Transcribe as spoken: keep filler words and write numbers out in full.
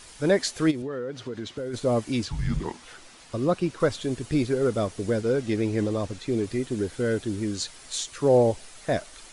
The next three words were disposed of easily enough. A lucky question to Peter about the weather, giving him an opportunity to refer to his straw hat.